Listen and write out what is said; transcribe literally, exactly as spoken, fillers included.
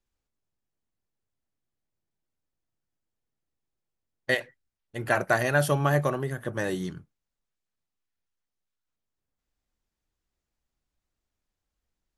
Eh, en Cartagena son más económicas que Medellín.